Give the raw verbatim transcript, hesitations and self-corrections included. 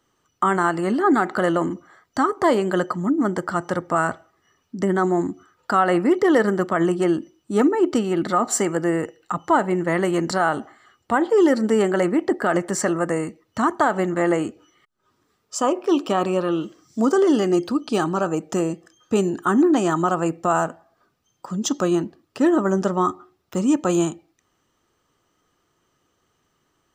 ஆனால் எல்லா நாட்களிலும் தாத்தா எங்களுக்கு முன் வந்து காத்திருப்பார். தினமும் காலை வீட்டிலிருந்து பள்ளியில் எம்ஐடியில் டிராப் செய்வது அப்பாவின் வேலை என்றால், பள்ளியிலிருந்து எங்களை வீட்டுக்கு அழைத்து செல்வது தாத்தாவின் வேலை. சைக்கிள் கேரியரில் முதலில் என்னை தூக்கி அமர வைத்து பின் அண்ணனை அமர வைப்பார். கொஞ்சம் பையன் கீழே விழுந்துருவான், பெரிய பையன்.